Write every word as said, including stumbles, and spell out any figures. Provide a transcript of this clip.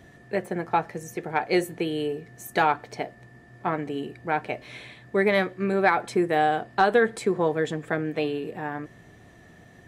that's in the cloth because it's super hot is the stock tip on the rocket. We're going to move out to the other two-hole version from the um,